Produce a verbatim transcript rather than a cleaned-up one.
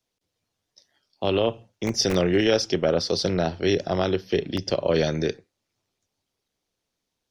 حالا این سناریویی است که بر اساس نحوه عمل فعلی تا آینده